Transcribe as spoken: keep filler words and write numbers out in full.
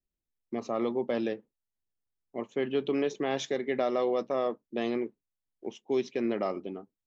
मसालों को पहले, और फिर जो तुमने स्मैश करके डाला हुआ था बैंगन, उसको इसके अंदर डाल देना।